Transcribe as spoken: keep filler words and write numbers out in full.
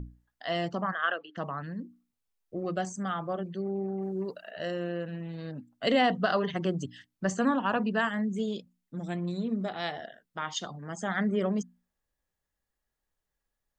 آه طبعا عربي طبعا. وبسمع برضو آم، راب بقى والحاجات دي. بس انا العربي بقى عندي مغنيين بقى بعشقهم، مثلا عندي رامي.